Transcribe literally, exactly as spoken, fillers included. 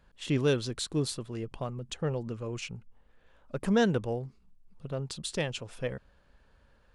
She lives exclusively upon maternal devotion, a commendable but unsubstantial fare.